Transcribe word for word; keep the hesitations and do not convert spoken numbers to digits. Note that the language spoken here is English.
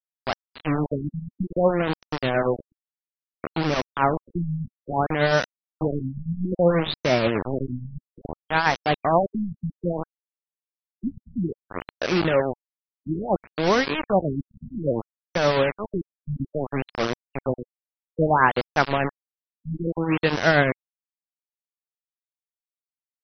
and you want to know, you know, how to water on Thursday or not, like all these people, you know, you have stories of them, you know, so it's always important to go out if someone will read an urn.